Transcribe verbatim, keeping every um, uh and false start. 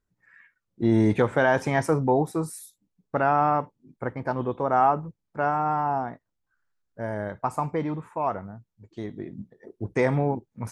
e que oferecem essas bolsas para para quem está no doutorado, para é, passar um período fora, né? Que o termo, não